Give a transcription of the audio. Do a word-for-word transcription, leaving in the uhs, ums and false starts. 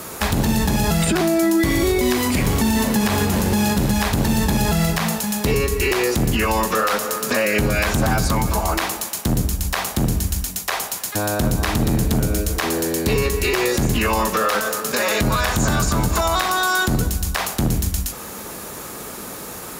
Tariq! It is your birthday, let's have some fun. Happy birthday. It is your birthday, let's have some fun.